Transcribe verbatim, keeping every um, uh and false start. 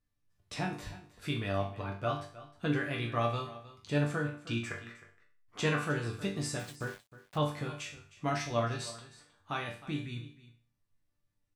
tenth female black belt under Eddie Bravo, Jennifer Dietrich. Jennifer is a fitness expert, health coach, martial artist, I F B B